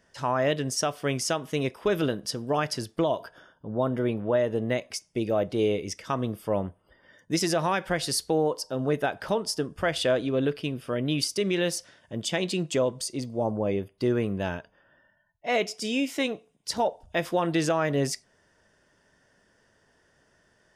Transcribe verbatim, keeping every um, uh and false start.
tired and suffering something equivalent to writer's block and wondering where the next big idea is coming from. This is a high-pressure sport, and with that constant pressure, you are looking for a new stimulus, and changing jobs is one way of doing that. Ed, do you think top F one designers